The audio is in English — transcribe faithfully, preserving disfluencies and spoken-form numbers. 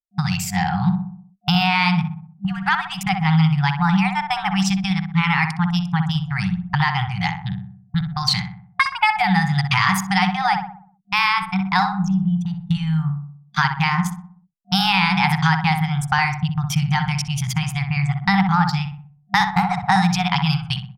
so. And you would probably be expecting I'm going to do like, well, here's the thing that we should do to plan our twenty twenty-three. I'm not going to do that. Bullshit. I think I've done those in the past, but I feel like as an L G B T Q podcast, and as a podcast that inspires people to dump their excuses, face their fears, and unapologetic, uh, unapologetic, I can't even speak,